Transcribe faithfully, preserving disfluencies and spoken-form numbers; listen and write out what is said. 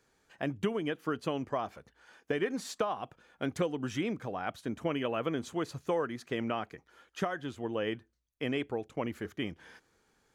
and doing it for its own profit. They didn't stop until the regime collapsed in twenty eleven and Swiss authorities came knocking. Charges were laid in April twenty fifteen.